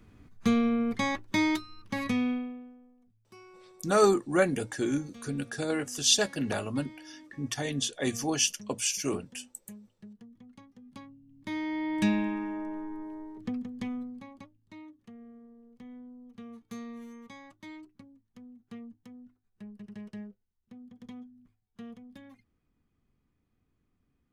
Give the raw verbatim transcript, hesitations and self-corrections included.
No renderku can occur if the second element contains a voiced obstruent.